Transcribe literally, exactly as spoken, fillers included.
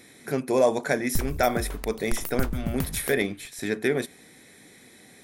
cantor lá, o vocalista, não tá mais com potência, então é muito diferente. Você já teve uma